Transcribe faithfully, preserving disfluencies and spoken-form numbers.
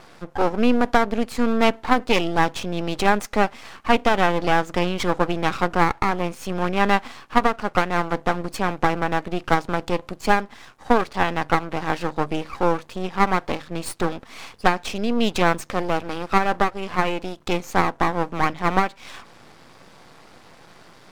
Կողմի մտադրությունն է փակել Լաչինի միջանցքը, հայտարարել է ազգային ժողովի նախագահ Ալեն Սիմոնյանը հավաքական անվտանգության պայմանագրի կազմակերպության խորհրդարանական վեհաժողովի խորհրդի համատեղ նիստում։ Լաչինի միջանցքը Լեռնային Ղարաբաղի հայերի կենսապահովման համար